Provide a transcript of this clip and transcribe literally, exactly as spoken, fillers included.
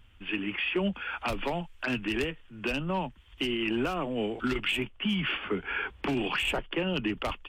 élections avant un délai d'un an. Et là, on, l'objectif pour chacun des partis